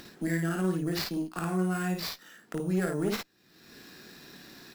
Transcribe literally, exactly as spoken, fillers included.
we are not only risking our lives, but we are risking